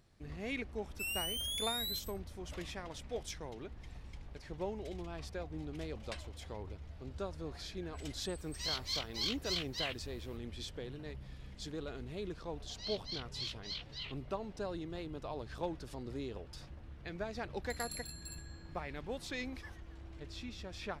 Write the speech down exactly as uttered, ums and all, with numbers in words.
Een hele korte tijd klaargestoomd voor speciale sportscholen. Het gewone onderwijs telt niet meer mee op dat soort scholen. Want dat wil China ontzettend graag zijn. Niet alleen tijdens deze Olympische Spelen, nee, ze willen een hele grote sportnatie zijn. Want dan tel je mee met alle groten van de wereld. En wij zijn, oh kijk uit, kijk, bijna botsing. Het Xisha